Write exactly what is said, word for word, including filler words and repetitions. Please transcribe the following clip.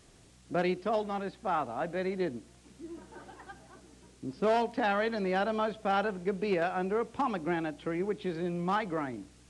But he told not his father. I bet he didn't. And Saul tarried in the uttermost part of Gibeah under a pomegranate tree, which is in my grain.